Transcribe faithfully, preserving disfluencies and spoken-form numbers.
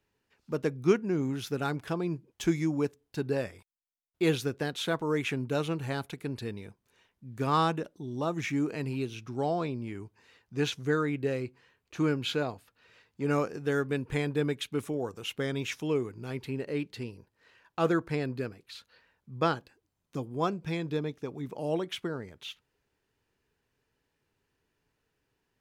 But the good news that I'm coming to you with today is that that separation doesn't have to continue. God loves you, and He is drawing you this very day to Himself. You know, there have been pandemics before, the Spanish flu in nineteen eighteen, other pandemics. But the one pandemic that we've all experienced